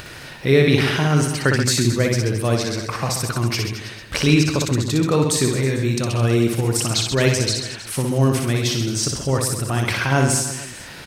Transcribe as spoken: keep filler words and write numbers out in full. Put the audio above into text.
A I B has thirty-two Brexit advisors across the country. Please, customers, do go to aib.ie forward slash Brexit for more information and supports that the bank has